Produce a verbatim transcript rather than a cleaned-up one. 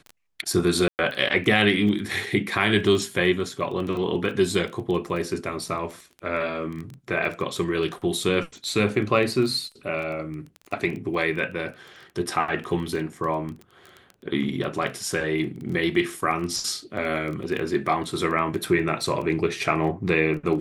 So there's a again, it, it kind of does favour Scotland a little bit. There's a couple of places down south um, that have got some really cool surf surfing places. Um, I think the way that the the tide comes in from, I'd like to say maybe France, um, as it as it bounces around between that sort of English Channel, the the